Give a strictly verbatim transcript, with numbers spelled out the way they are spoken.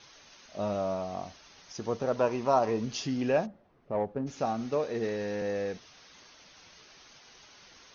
Eh, si potrebbe arrivare in Cile, stavo pensando, e